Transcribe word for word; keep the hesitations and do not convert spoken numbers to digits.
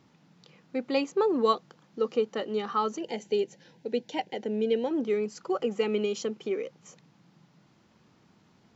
Replacement work located near housing estates will be kept at the minimum during school examination periods.